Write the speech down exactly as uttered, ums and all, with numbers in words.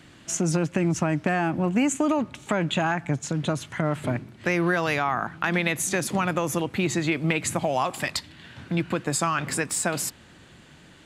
Or things like that. Well, these little fur jackets are just perfect. They really are. I mean, it's just one of those little pieces, it makes the whole outfit when you put this on because it's so